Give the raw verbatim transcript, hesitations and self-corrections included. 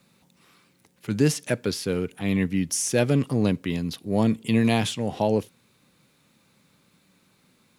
For this episode, I interviewed seven Olympians, one International Hall of